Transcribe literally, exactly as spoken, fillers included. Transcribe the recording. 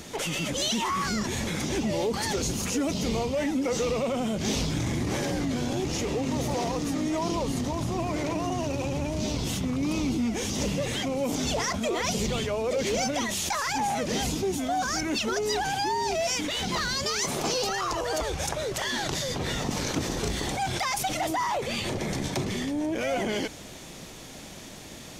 僕たち付き合って長いんだから、今日こそ熱い夜を過ごそうよ。付き合ってないし、っていうか気持ち悪い。離してよ。出してください。